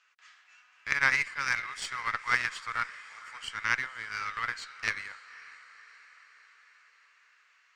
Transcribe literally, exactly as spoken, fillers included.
Era hija de Lucio Argüelles Torán, un funcionario, y de Dolores Hevia.